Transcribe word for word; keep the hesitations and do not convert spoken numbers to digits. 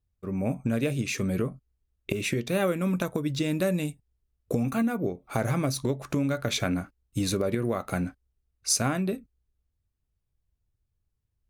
Orumo nari ah'ishomero eshweta yawe n'omutako bigendane konka nabwo hariho amasiku g'okutunga akashana izooba ryo rwakana Sande